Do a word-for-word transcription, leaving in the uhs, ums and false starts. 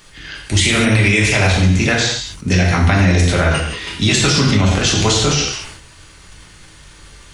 Pusieron en evidencia las mentiras de la campaña electoral. Y estos últimos presupuestos